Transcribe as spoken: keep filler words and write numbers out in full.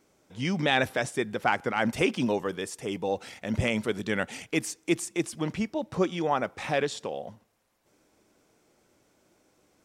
You manifested the fact that I'm taking over this table and paying for the dinner. It's, it's, it's when people put you on a pedestal